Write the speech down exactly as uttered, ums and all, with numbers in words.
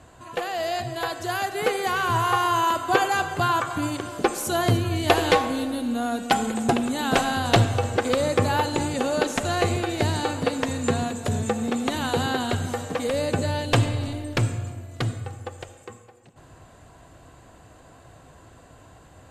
नजरिया बड़ा पापी सैया बिन न दुनिया के डाली हो सैया बिन न दुनिया के डाली।